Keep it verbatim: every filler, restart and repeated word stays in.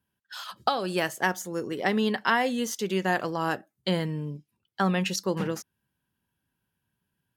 Oh, yes, absolutely. I mean, I used to do that a lot in elementary school, middle